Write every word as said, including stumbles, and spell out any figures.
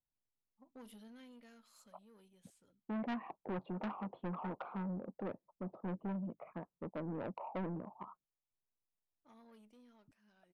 我觉得那应该很有意思。应该我觉得还挺好看的，对，我推荐你看，如果你有空的话。哦，我一定要看，